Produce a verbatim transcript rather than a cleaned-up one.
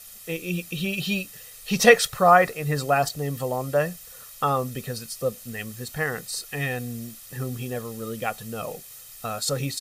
he he he, he takes pride in his last name Valande, um, because it's the name of his parents, and whom he never really got to know. Uh, so he's